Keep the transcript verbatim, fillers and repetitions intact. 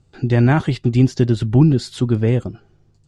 der Nachrichtendienste des Bundes zu gewähren.